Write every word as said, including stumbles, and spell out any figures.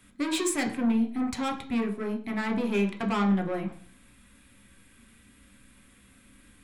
Then she sent for me and talked beautifully, and I behaved abominably.